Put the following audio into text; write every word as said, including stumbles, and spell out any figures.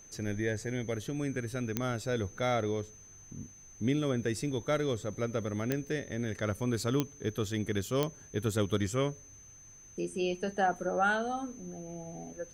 En el día de ayer me pareció muy interesante, más allá de los cargos, mil noventa y cinco cargos a planta permanente en el escalafón de salud. ¿Esto se ingresó? ¿Esto se autorizó? Sí, sí, esto está aprobado. Eh,